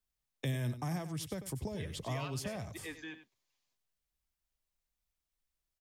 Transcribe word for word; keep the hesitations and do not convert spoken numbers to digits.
And I have respect for players. I always have. Is it